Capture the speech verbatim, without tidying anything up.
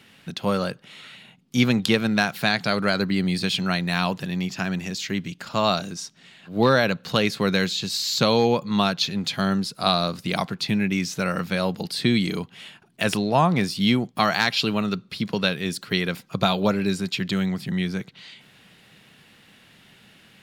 the toilet. Even given that fact, I would rather be a musician right now than any time in history, because we're at a place where there's just so much in terms of the opportunities that are available to you. As long as you are actually one of the people that is creative about what it is that you're doing with your music.